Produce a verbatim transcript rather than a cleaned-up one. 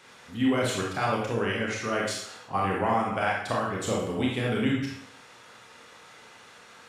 U S retaliatory airstrikes on Iran-backed targets over the weekend. A new